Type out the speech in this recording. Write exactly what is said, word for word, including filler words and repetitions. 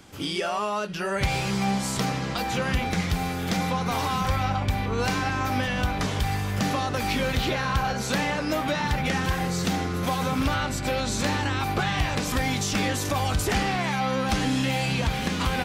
Your dreams, a drink for the horror that I'm in, for the good guys and the bad guys, for the monsters that I've been. Three cheers for tyranny.